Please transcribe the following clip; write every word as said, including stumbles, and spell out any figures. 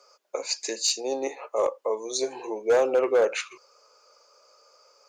afite kinini avuze mu ruganda rwacu.